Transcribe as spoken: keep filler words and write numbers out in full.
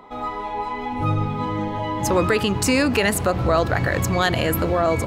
So we're breaking two Guinness Book World Records. One is the world's